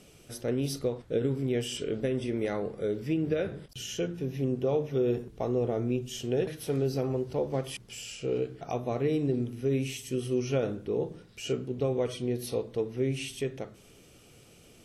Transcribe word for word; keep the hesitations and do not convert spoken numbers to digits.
Stanisko również będzie miał windę. Szyb windowy panoramiczny chcemy zamontować przy awaryjnym wyjściu z urzędu, przebudować nieco to wyjście, tak